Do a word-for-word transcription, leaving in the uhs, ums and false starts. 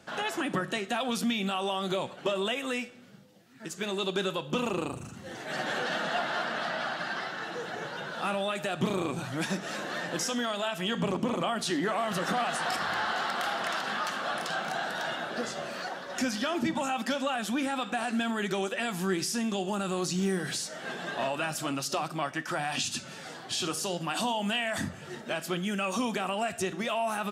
That's my birthday. That was me not long ago. But lately, it's been a little bit of a brrr. I don't like that brrr. And some of you aren't laughing. You're brrr brrr, aren't you? Your arms are crossed. Because young people have good lives. We have a bad memory to go with every single one of those years. Oh, that's when the stock market crashed. Should have sold my home there. That's when you know who got elected. We all have a